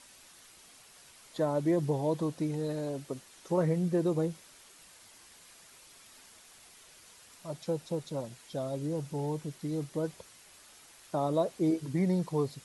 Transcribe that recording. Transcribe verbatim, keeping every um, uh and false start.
चाबियां बहुत होती है, पर थोड़ा हिंट दे दो भाई। अच्छा अच्छा अच्छा, चाबियां बहुत होती है बट ताला एक भी नहीं खोल सकते।